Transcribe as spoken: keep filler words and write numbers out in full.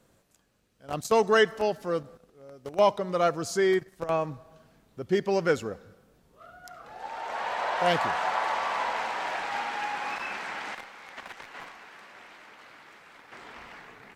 And I'm so grateful for uh, the welcome that I've received from the people of Israel. Thank you.